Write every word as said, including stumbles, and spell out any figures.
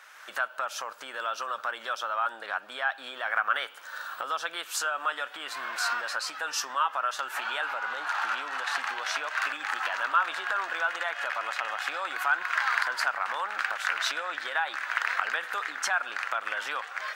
per sortir de la zona perillosa davant de Gandia i la Gramenet. Els dos equips mallorquins necessiten sumar, però és el filial vermell que viu una situació crítica. Demà visiten un rival directe per la salvació i ho fan sense Ramon per sanció i Gerai, Alberto i Charlie per lesió.